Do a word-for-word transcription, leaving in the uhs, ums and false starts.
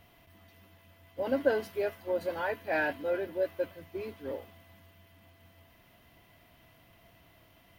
One of those gifts was an iPad loaded with "The Cathedral".